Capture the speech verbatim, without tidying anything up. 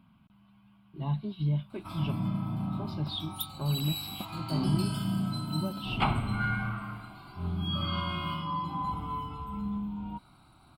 La rivière Petit-Jean prend sa source dans le massif montagneux du Hwachung.